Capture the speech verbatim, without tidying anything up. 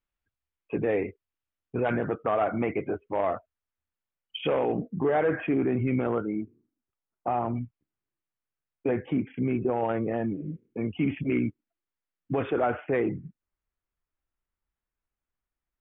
today because I never thought I'd make it this far. So gratitude and humility um, that keeps me going and, and keeps me, what should I say,